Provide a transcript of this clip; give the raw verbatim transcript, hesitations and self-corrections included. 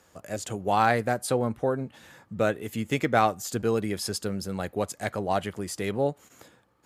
as to why that's so important. But if you think about stability of systems and like what's ecologically stable,